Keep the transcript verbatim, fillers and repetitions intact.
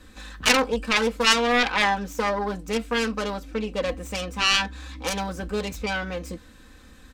I don't eat cauliflower, um, so it was different, but it was pretty good at the same time, and it was a good experiment to